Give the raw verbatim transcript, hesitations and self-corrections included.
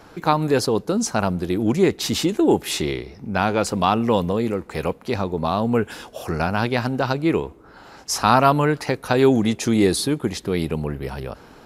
가운데서 어떤 사람들이 우리의 지시도 없이 나가서 말로 너희를 괴롭게 하고 마음을 혼란하게 한다 하기로 사람을 택하여 우리 주 예수 그리스도의 이름을 위하여